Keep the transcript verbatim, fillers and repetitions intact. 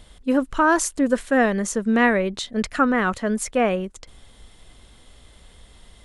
You have passed through the furnace of marriage and come out unscathed.